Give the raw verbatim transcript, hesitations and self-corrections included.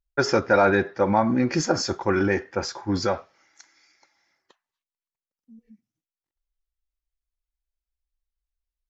Questo te l'ha detto, ma in che senso colletta, scusa?